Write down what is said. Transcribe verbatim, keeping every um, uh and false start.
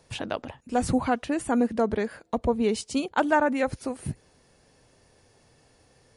przedobre. Dla słuchaczy samych dobrych opowieści, a dla radiowców